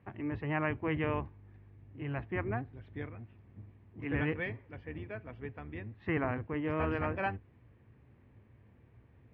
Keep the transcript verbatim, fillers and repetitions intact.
Y me señala el cuello y las piernas. Las piernas. ¿Usted y las le... ve, las heridas, las ve también? Sí, la del cuello de la...